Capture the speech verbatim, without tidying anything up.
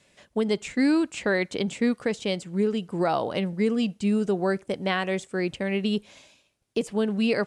When the true church and true Christians really grow and really do the work that matters for eternity, it's when we are